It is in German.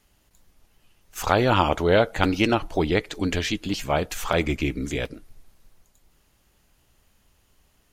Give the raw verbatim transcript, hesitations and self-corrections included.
Freie Hardware kann je nach Projekt unterschiedlich weit freigegeben werden.